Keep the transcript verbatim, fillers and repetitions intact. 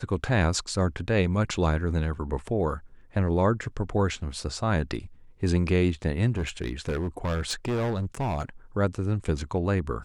Ethical tasks are today much lighter than ever before, and a larger proportion of society is engaged in industries that require skill and thought rather than physical labor.